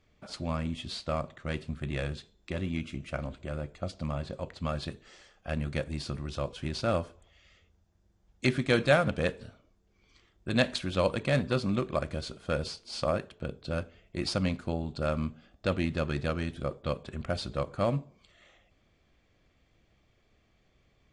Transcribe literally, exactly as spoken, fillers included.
That's why you should start creating videos, get a YouTube channel together, customize it, optimize it, and you'll get these sort of results for yourself. If we go down a bit, the next result, again, it doesn't look like us at first sight, but uh, it's something called um, w w w dot impressor dot com.